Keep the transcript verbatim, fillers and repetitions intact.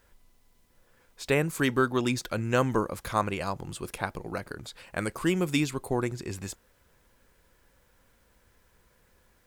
Stan Freberg released a number of comedy albums with Capitol Records, and the cream of these recordings is this